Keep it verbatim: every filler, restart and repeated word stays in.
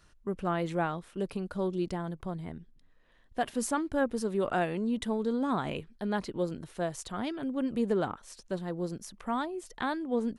replied Ralph, looking coldly down upon him. "That for some purpose of your own you told a lie, and that it wasn't the first time, and wouldn't be the last, that I wasn't surprised, and wasn't